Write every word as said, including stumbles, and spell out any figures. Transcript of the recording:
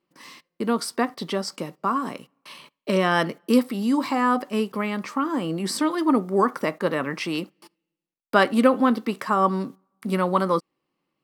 you know, expect to just get by. And if you have a grand trine, you certainly want to work that good energy, but you don't want to become, you know, one of those